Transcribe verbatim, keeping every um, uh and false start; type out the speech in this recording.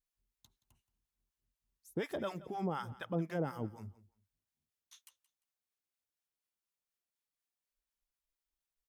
Sai ka ɗan koma ta ɓangaren hagu.